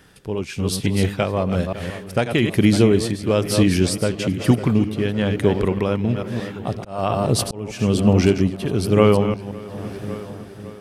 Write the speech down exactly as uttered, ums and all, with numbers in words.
spoločnosti nechávame v takej krízovej situácii, že stačí ťuknutie nejakého problému a tá spoločnosť môže byť zdrojom